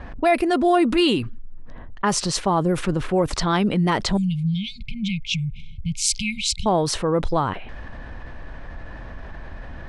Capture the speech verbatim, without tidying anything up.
Where can the boy be?" asked his father for the fourth time in that tone of mild conjecture that scarce calls for reply.